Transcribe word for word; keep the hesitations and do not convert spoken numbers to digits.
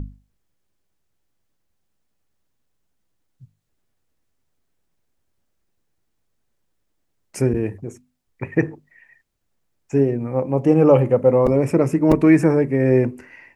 Sí, es- sí, no, no tiene lógica, pero debe ser así como tú dices de que